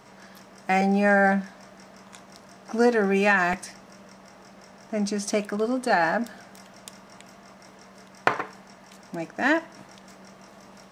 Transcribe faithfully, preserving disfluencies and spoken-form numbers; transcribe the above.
and your glitter react, then just take a little dab like that,